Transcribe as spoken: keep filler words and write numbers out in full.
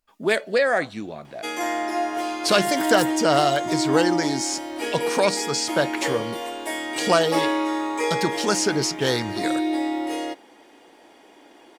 Where where are you on that? So I think that uh, Israelis across the spectrum play a duplicitous game here.